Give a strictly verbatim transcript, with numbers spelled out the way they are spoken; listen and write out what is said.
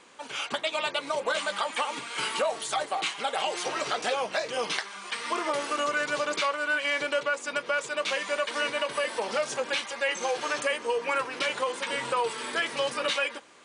Make they all let them know where me come from. Yo, Cypher, not the house, who look and tell. Hey, yo. What am I going to do with the start and the end and the best and the best and the faith and the friend and the faithful? That's for things today, hold when the tape hold, when it remake hosts and big those. They flows to the flake.